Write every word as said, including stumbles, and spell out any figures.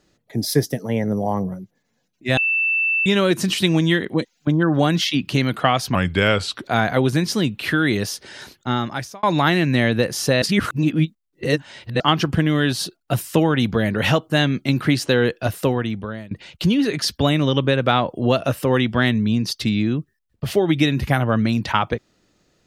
consistently in the long run. Yeah. You know, it's interesting when you're, when your one sheet came across my, my desk, uh, I was instantly curious. Um, I saw a line in there that says the entrepreneur's authority brand, or help them increase their authority brand. Can you explain a little bit about what authority brand means to you before we get into kind of our main topic?